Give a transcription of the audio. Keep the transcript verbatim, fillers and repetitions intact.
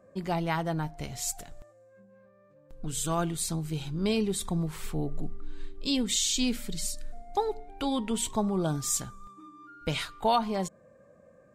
migalhada na testa. Os olhos são vermelhos como fogo e os chifres pontudos como lança. Percorre as